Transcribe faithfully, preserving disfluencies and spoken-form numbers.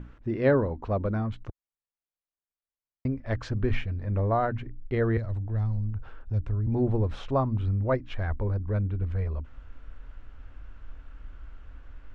The Aero Club announced the exhibition in a large area of ground that the removal of slums in Whitechapel had rendered available.